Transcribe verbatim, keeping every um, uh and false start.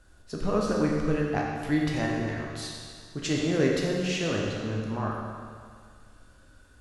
Suppose that we put it at three ten an ounce, which is nearly ten shillings beneath the mark.